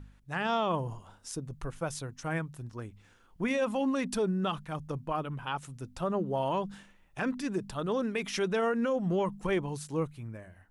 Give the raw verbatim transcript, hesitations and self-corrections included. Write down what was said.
"Now," said the professor triumphantly, "we have only to knock out the bottom half of the tunnel wall, empty the tunnel, and make sure there are no more Quabos lurking there."